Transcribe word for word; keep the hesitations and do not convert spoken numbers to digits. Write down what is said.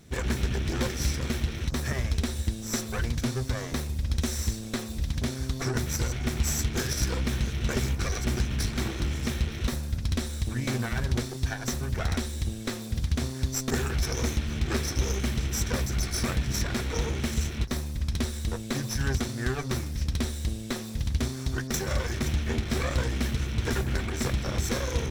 Every manipulation, pain spreading through the veins. Crimson suspicion, making cosmic truth. Reunited with the past forgotten. Spiritually, ritually, skeletons attract shadows. The future is a mere illusion. Reject and pray, bitter memories of ourselves.